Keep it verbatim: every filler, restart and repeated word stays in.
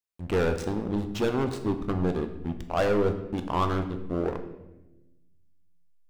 garrison was generously permitted to retire with the honors of war.